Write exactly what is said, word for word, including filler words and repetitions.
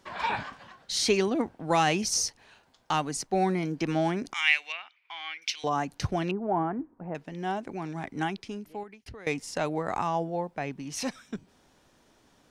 Sheila Rice. I was born in Des Moines, Iowa on July twenty-first. We have another one right, nineteen forty-three, so we're all war babies.